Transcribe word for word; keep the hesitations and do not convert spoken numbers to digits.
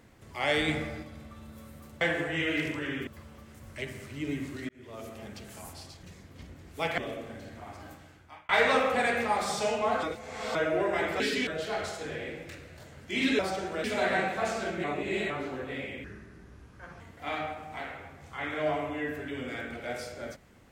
I, I really, really, I really, really love Pentecost. Like I love Pentecost. I love Pentecost so much that I wore my custom chucks today. These are the custom reds that I had custom made when I was ordained. Uh, I, I know I'm weird for doing that, but that's that's.